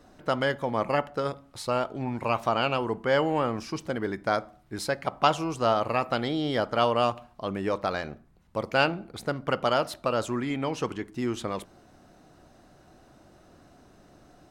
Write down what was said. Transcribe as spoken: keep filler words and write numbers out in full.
També com a repte ser un referent europeu en sostenibilitat i ser capaços de retenir i atraure el millor talent. Per tant, estem preparats per assolir nous objectius en els